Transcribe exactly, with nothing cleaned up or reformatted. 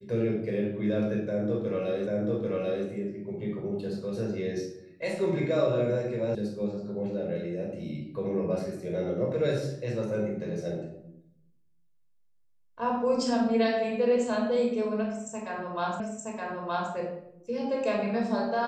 el querer cuidarte tanto, pero a la vez tanto, pero a la vez tienes que cumplir con muchas cosas y es, es complicado, la verdad, que vas muchas cosas, cómo es la realidad y cómo lo vas gestionando, ¿no? Pero es, es bastante interesante. Ah, pucha, mira, qué interesante y qué bueno que estés sacando más, que estés sacando máster. Fíjate que a mí me falta